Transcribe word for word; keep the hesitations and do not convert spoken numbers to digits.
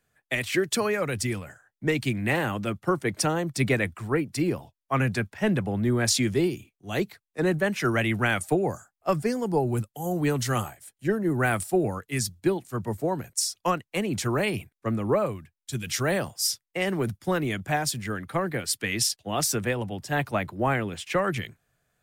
at your Toyota dealer, making now the perfect time to get a great deal on a dependable new S U V, like an adventure-ready RAV four. Available with all-wheel drive, your new RAV four is built for performance on any terrain, from the road to the trails. And with plenty of passenger and cargo space, plus available tech like wireless charging,